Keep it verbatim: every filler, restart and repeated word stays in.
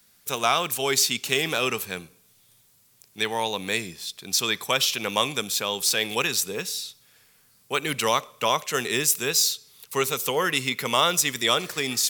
With a loud voice he came out of him. And they were all amazed. And so they questioned among themselves, saying, "What is this? What new doctrine is this? For with authority he commands even the unclean spirits,